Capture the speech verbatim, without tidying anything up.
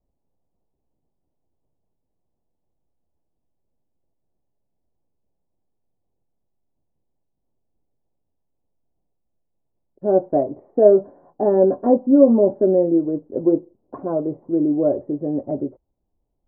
Perfect. So um, as you're more familiar with with how this really works as an editor,